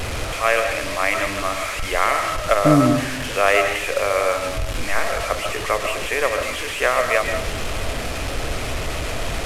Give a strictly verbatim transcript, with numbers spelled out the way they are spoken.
Teil in meinem Jahr. Äh, mhm. Seit, äh, ja, das habe ich dir, glaube ich, erzählt, aber dieses Jahr, wir haben